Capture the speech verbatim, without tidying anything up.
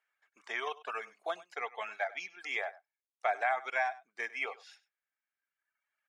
de otro encuentro con la Biblia, palabra de Dios.